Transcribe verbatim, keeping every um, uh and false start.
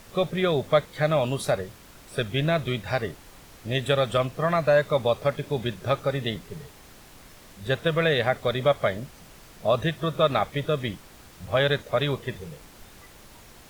ଲୋକପ୍ରିୟ ଉପାଖ୍ୟାନ ଅନୁସାରେ ସେ ବିନା ଦ୍ୱିଧାରେ ନିଜର ଯନ୍ତ୍ରଣାଦାୟକ ବଥଟିକୁ ବିଦ୍ଧ କରିଦେଇଥିଲେ। ଯେତେବେଳେ ଏହା କରିବା ପାଇଁ ଅଧିକୃତ ନାପିତ ବି ଭୟରେ ଥରି ଉଠିଥିଲେ।